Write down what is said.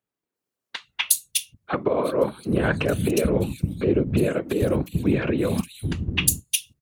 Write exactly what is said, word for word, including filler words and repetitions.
Aboro nyaka abiro bedo pyera abiro wiya aryo.